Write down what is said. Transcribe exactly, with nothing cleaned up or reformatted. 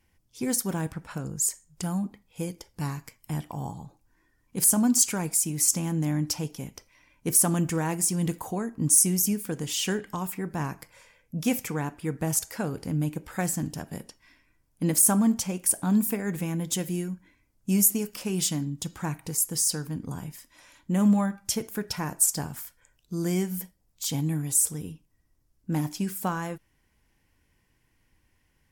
Here's what I propose. Don't hit back at all. If someone strikes you, stand there and take it. If someone drags you into court and sues you for the shirt off your back, gift wrap your best coat and make a present of it. And if someone takes unfair advantage of you, use the occasion to practice the servant life. No more tit-for-tat stuff. Live generously. Matthew five,